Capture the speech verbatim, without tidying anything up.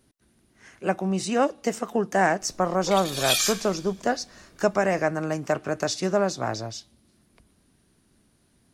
La Comissió té facultats per resoldre tots els dubtes que apareguen en la interpretació de les bases.